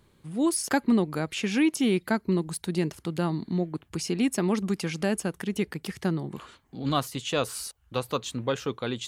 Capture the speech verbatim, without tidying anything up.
вуз. Как много общежитий, как много студентов туда могут поселиться? Может быть, ожидается открытие каких-то новых? У нас сейчас достаточно большое количество